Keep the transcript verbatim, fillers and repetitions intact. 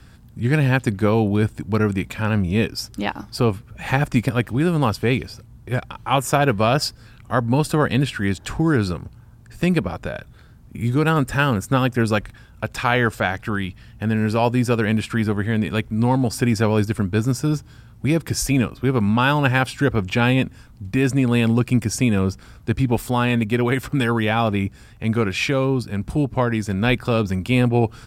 you're going to have to go with whatever the economy is. Yeah. So if half the, like we live in Las Vegas, outside of us, our most of our industry is tourism. Think about that. You go downtown, it's not like there's like a tire factory and then there's all these other industries over here. And like normal cities have all these different businesses. We have casinos. We have a mile and a half strip of giant Disneyland looking casinos that people fly in to get away from their reality and go to shows and pool parties and nightclubs and gamble